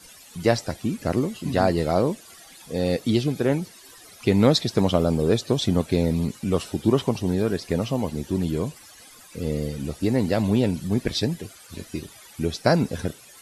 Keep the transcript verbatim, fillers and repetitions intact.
ya está aquí, Carlos, ya ha llegado, eh, y es un tren que no es que estemos hablando de esto, sino que en los futuros consumidores, que no somos ni tú ni yo, eh, lo tienen ya muy, en, muy presente. Es decir, lo están ejerciendo.